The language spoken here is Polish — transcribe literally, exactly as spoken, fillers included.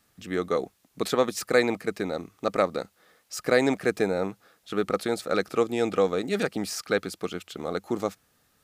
H B O Go. Bo trzeba być skrajnym kretynem, naprawdę. Skrajnym kretynem, żeby pracując w elektrowni jądrowej, nie w jakimś sklepie spożywczym, ale kurwa w